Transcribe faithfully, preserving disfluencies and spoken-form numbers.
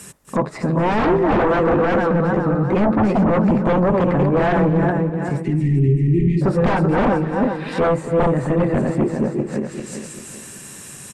opcional, lo voy a lograr durante un tiempo, sino que tengo que cambiar ya esos cambios, es hacer ejercicio.